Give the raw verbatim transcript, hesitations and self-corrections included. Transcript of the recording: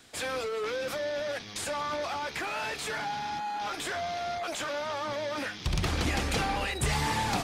to the river so I could drown, drown, drown.